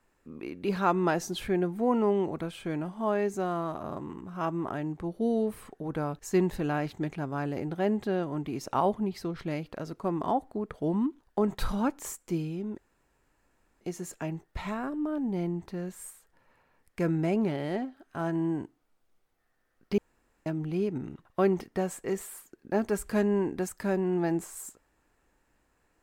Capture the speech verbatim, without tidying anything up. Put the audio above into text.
Die haben meistens schöne Wohnungen oder schöne Häuser, ähm, haben einen Beruf oder sind vielleicht mittlerweile in Rente und die ist auch nicht so schlecht, also kommen auch gut rum. Und trotzdem ist es ein permanentes Gemenge an Dingen im Leben. Und das ist, ne, das können, das können, wenn es